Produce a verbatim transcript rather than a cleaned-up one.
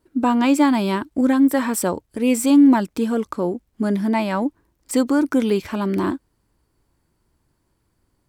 बाङाइ जानाया उरां जाहाजाव रेजें माल्टिहलखौ मोनहोनायाव जोबोर गोरलै खालामना